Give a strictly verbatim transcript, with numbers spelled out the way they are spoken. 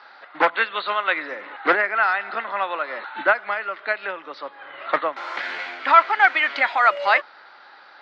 বত্ৰিশ বছৰমান লাগি যায় গতিকে সেইকাৰণে আইনখন সলাব লাগে দাগ মাৰি লটকাই দিলে হ'ল গছত খতম ধৰ্ষণৰ বিৰুদ্ধে সৰব হয়